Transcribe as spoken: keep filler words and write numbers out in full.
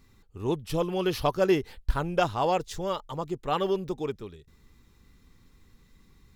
রোদ ঝলমলে সকালে ঠাণ্ডা হাওয়ার ছোঁয়া আমাকে প্রাণবন্ত করে তোলে।